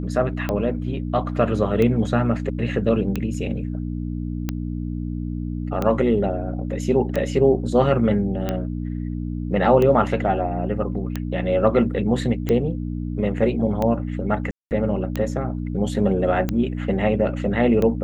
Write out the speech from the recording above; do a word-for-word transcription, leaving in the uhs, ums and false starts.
بسبب التحولات دي أكتر ظاهرين مساهمة في تاريخ الدوري الإنجليزي يعني ف- فالراجل آه، تأثيره تأثيره ظاهر من آه، من أول يوم على فكرة على ليفربول. يعني الراجل الموسم الثاني من فريق منهار في المركز الثامن ولا التاسع، الموسم اللي بعديه في نهاية في نهاية اليوروبا